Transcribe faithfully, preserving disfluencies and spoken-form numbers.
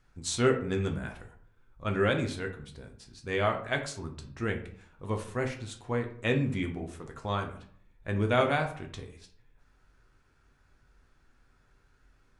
and certain in the matter. Under any circumstances, they are excellent to drink, of a freshness quite enviable for the climate, and without aftertaste,